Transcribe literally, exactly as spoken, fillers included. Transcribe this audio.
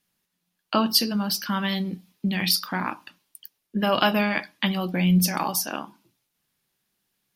Oats are the most common nurse crop, though other annual grains are also.